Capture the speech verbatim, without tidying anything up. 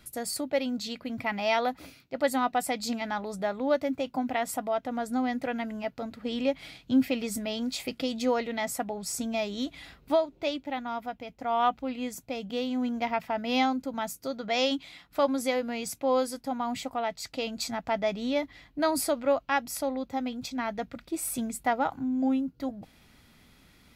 Super indico em canela. Depois é uma passadinha na luz da lua. Tentei comprar essa bota, mas não entrou na minha panturrilha, infelizmente. Fiquei de olho nessa bolsinha aí. Voltei para Nova Petrópolis, peguei um engarrafamento, mas tudo bem. Fomos eu e meu esposo tomar um chocolate quente na padaria. Não sobrou absolutamente nada, porque sim, estava muito